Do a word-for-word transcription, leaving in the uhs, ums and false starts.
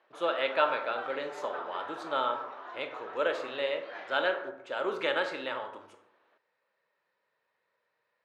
जो एकामेकां कडेन संवादूच ना हें खबर आशिल्लें जाल्यार उपचारूच घेनाशिल्लें हांव तुमचो.